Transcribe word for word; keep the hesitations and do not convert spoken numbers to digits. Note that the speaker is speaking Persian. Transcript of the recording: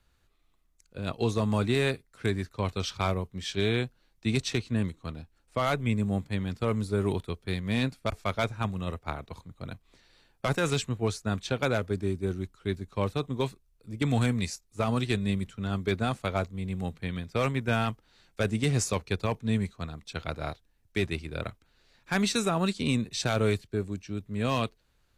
اوضاع مالی کردیت کارتاش خراب میشه دیگه چک نمیکنه، فقط مینیمم پیمنت ها رو میذاره رو اتو پیمنت و فقط همونا رو پرداخت میکنه. وقتی ازش میپرسیدم چقدر بدهی داری روی کردیت کارتات، میگفت دیگه مهم نیست، زمانی که نمیتونم بدم فقط مینیمم پیمنت ها رو میدم و دیگه حساب کتاب نمیکنم چقدر بدهی دارم. همیشه زمانی که این شرایط به وجود میاد